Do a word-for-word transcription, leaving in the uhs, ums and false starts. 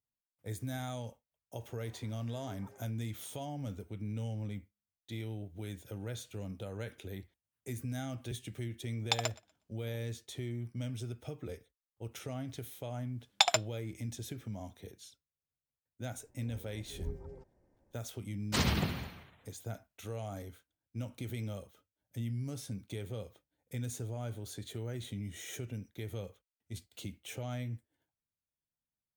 is now operating online, and the farmer that would normally deal with a restaurant directly is now distributing their wares to members of the public or trying to find a way into supermarkets. That's innovation. That's what you need. It's that drive, not giving up. And you mustn't give up. In a survival situation, you shouldn't give up. You keep trying